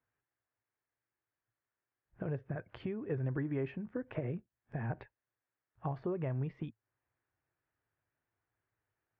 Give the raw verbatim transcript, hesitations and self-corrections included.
Notice that Q is an abbreviation for K, that. Also, again, we see